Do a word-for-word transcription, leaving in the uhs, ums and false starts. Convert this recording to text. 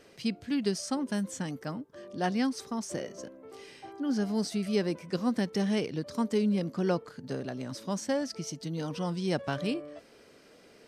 Depuis plus de cent vingt-cinq ans, l'Alliance française. Nous avons suivi avec grand intérêt le trente et unième colloque de l'Alliance française qui s'est tenu en janvier à Paris.